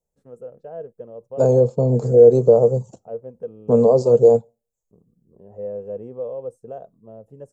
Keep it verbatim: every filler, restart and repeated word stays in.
مثلا مش عارف، كانوا اطفال أيوة عادي. فاهم، غريبة أوي. عارف انت ال... من أزهر يعني. هي غريبة اه، بس لا، ما في ناس